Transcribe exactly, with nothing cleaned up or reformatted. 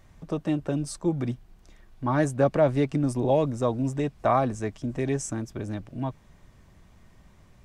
eu estou tentando descobrir. Mas dá para ver aqui nos logs alguns detalhes aqui interessantes, por exemplo, uma